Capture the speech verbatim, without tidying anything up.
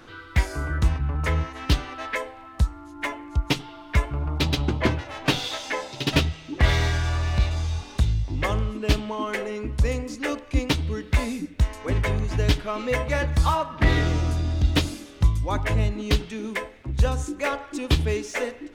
Monday morning, things looking pretty. When Tuesday come, it gets ugly. What can you do? Just got to face it.